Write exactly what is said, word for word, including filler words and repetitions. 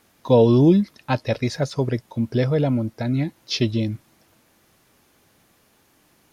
Goa'uld aterriza sobre el complejo de la montaña Cheyenne.